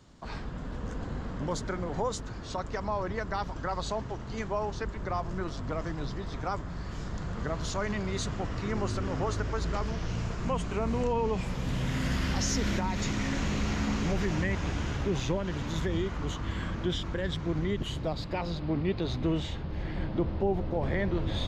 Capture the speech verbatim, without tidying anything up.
mostrando o rosto, só que a maioria grava, grava só um pouquinho, igual eu sempre gravo meus, gravei meus vídeos, gravo, eu gravo só no início um pouquinho mostrando o rosto, depois gravo mostrando a cidade, o movimento dos ônibus, dos veículos, dos prédios bonitos, das casas bonitas, dos, do povo correndo,